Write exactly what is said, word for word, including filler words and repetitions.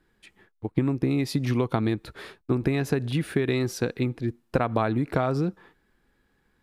Porque não tem esse deslocamento, não tem essa diferença entre trabalho e casa.